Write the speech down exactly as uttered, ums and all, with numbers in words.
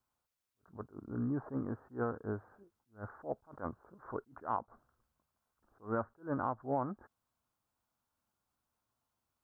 What the new thing is here is you have four patterns for each A R P. So we are still in A R P one.